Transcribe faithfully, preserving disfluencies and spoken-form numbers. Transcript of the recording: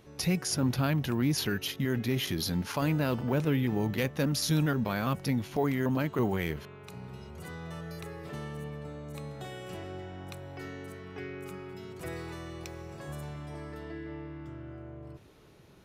Take some time to research your dishes and find out whether you will get them sooner by opting for your microwave.